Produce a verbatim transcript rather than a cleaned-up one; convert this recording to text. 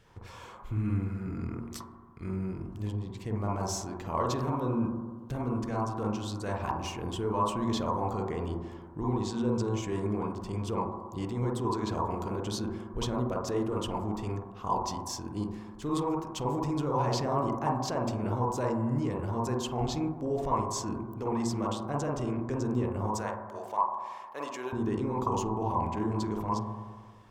嗯嗯，你你可以慢慢思考，而且他们他们刚刚这段就是在寒暄，所以我要出一个小功课给你。如果你是认真学英文的听众，你一定会做这个小功课，那就是我想要你把这一段重复听好几次。你除了重复重复听之外，我还想要你按暂停，然后再念，然后再重新播放一次，你懂我的意思吗？就是按暂停，跟着念，然后再播放。那你觉得你的英文口说不好，我们就用这个方式。